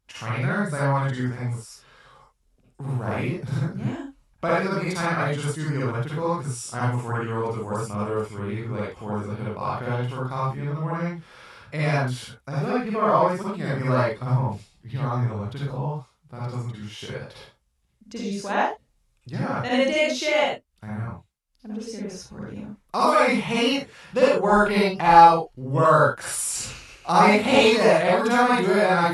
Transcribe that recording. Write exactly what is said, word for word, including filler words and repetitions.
trainers. I want to do things right. Yeah. But in the meantime, I just do the elliptical because I'm a forty-year-old divorced mother of three who like pours a hit of vodka into her coffee in the morning. And I feel like people are always looking at me like, oh, you're on the elliptical? That doesn't do shit. Did you sweat? Yeah. Then it did shit. I know. I'm just here to support you. Oh, I hate that working out works. I hate it. Every time I do it and I